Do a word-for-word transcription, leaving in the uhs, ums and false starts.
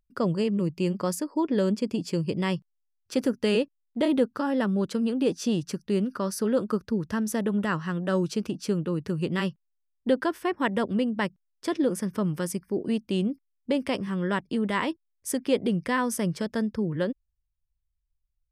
cổng game nổi tiếng có sức hút lớn trên thị trường hiện nay. Trên thực tế, đây được coi là một trong những địa chỉ trực tuyến có số lượng cực thủ tham gia đông đảo hàng đầu trên thị trường đổi thưởng hiện nay. Được cấp phép hoạt động minh bạch, chất lượng sản phẩm và dịch vụ uy tín, bên cạnh hàng loạt ưu đãi, sự kiện đỉnh cao dành cho tân thủ lẫn